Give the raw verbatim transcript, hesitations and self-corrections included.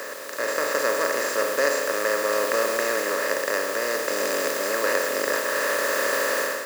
What is the best and memorable meal you had, and where did you have it?